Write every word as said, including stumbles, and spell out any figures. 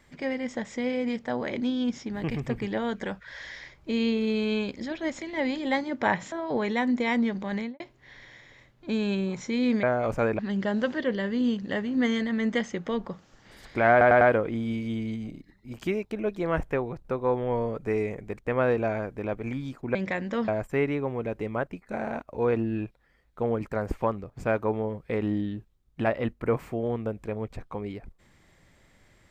hay que ver esa serie, está buenísima, que esto, que lo otro. Y yo recién la vi el año pasado o el anteaño, ponele. Y sí, me, Ah, o sea, de la... me encantó, pero la vi, la vi medianamente hace poco. Claro, y, y ¿qué, qué es lo que más te gustó como de, del tema de la, de la película, Me encantó. la serie, como la temática o el como el trasfondo? O sea, como el, la- el profundo, entre muchas comillas.